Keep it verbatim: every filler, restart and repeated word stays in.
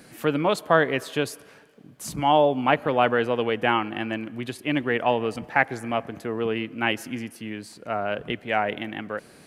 For the most part, it's just small micro libraries all the way down, and then we just integrate all of those and package them up into a really nice, easy-to-use uh, A P I in Ember.